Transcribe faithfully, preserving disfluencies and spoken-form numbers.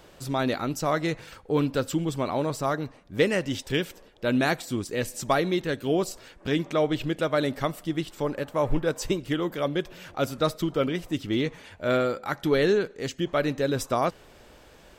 Das ist mal eine Ansage. Und dazu muss man auch noch sagen, wenn er dich trifft, dann merkst du es. Er ist zwei Meter groß, bringt, glaube ich, mittlerweile ein Kampfgewicht von etwa hundertzehn Kilogramm mit. Also das tut dann richtig weh. Äh, aktuell, er spielt bei den Dallas Stars.